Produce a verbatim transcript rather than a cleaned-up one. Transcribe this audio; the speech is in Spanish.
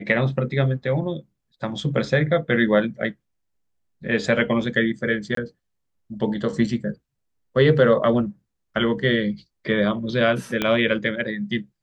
quedamos prácticamente a uno, estamos súper cerca, pero igual hay, eh, se reconoce que hay diferencias un poquito físicas. Oye, pero, ah, bueno, algo que, que dejamos de, al- de lado y era el tema argentino.